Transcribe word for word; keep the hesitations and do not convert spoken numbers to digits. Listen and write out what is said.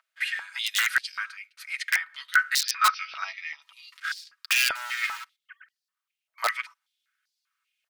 Of je je nevertje uitdrinkt of iets kan je pakken. Dus het is een gelijk een hele doel. Um, maar wat